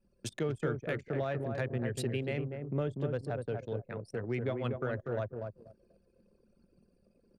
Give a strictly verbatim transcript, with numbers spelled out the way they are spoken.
Just go search Extra Life and type in your city name. Most of us have social accounts there. We've got one for Extra Life.